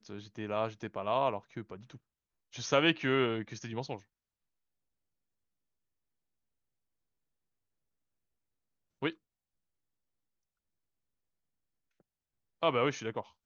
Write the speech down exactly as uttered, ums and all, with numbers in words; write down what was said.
euh, j'étais là, j'étais pas là, alors que pas du tout. Je savais que, que c'était du mensonge. Oui. Ah bah oui, je suis d'accord.